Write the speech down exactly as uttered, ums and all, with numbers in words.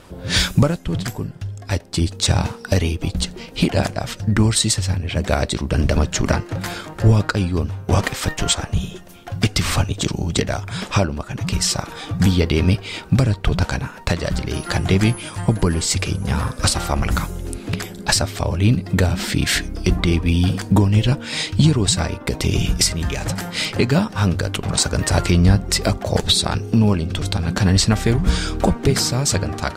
barattootni kun ajjeechaa reebicha hidhaadhaaf doorsisa isaanii ragaa jiru dandamachuudhaan waaqayyoon waaqeffachuu isaanii itti fufanii jiru jedha. Haaluma kana keessaa biyya deemee barattoota kana tajaajilee kan deebi'e obboleessi keenya Asaffaa Malkaa. Asaffaa waliin gaaffiif deebii gooneerra yeroo isaa eeggatee isinii dhiyaata. Egaa hanga xumura sagantaa keenyaatti akka obsaan nu waliin turtan kanan isin affeeru qopheessaa sagantaa